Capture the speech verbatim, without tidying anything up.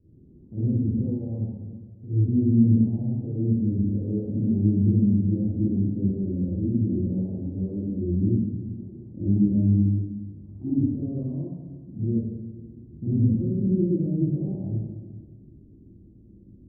I went to show off his movies also to show that, you know, he didn't just make silly movies. He made a lot of great movies. And um, I'm going to start off with, with the first movie that I ever saw.